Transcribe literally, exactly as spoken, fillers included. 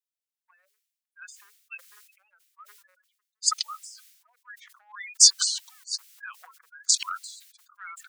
investing, lending, and money management disciplines. Leverage Corient's exclusive network of experts to craft